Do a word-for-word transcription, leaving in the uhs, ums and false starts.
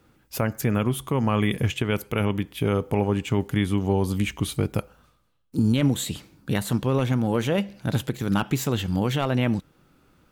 sankcie na Rusko mali ešte viac prehlbiť polovodičovú krízu vo zvyšku sveta? Nemusí. Ja som povedal, že môže, respektíve napísal, že môže, ale nemusí.